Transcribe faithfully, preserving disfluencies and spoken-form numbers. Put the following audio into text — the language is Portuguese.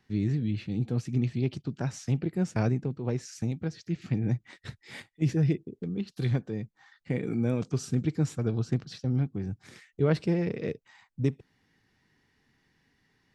vezes, bicho. Então significa que tu tá sempre cansado, então tu vai sempre assistir Friends, né? Isso aí é meio estranho até. É, não, eu tô sempre cansado, eu vou sempre assistir a mesma coisa. Eu acho que é, é,